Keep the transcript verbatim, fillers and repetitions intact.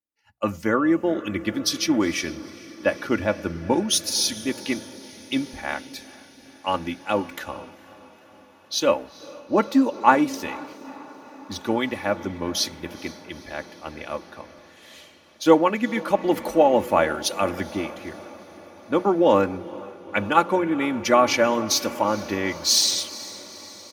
A variable in a given situation that could have the most significant impact on the outcome. So, what do I think is going to have the most significant impact on the outcome? So I want to give you a couple of qualifiers out of the gate here. Number one, I'm not going to name Josh Allen, Stephon Diggs,